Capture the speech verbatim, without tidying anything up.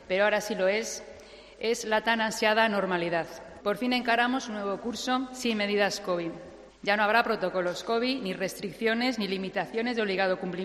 pero ahora sí lo es, es la tan ansiada normalidad. Por fin encaramos un nuevo curso sin medidas COVID. Ya no habrá protocolos COVID, ni restricciones, ni limitaciones de obligado cumplimiento.